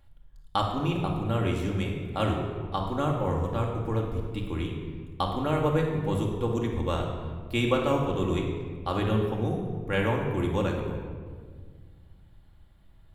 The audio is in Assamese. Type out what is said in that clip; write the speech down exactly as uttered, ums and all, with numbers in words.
আপুনি আপোনাৰ ৰেজ্যুমে আৰু আপোনাৰ অৰ্হতাৰ ওপৰত ভিত্তি কৰি আপোনাৰ বাবে উপযুক্ত বুলি ভবা কেইবাটাও পদলৈ আবেদনসমূহ প্ৰেৰণ কৰিব লাগিব।